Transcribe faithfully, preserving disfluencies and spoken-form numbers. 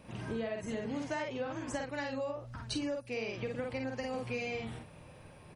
y a ver si les gusta. Y vamos a empezar con algo chido que yo creo que no tengo que